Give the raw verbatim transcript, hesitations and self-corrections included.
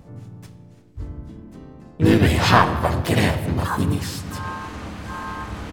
Nu är halva grävmaskinist.